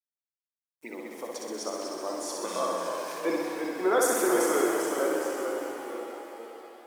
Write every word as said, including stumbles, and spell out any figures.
you know, thirty years out of the months. And, and, you know, that's the thing is that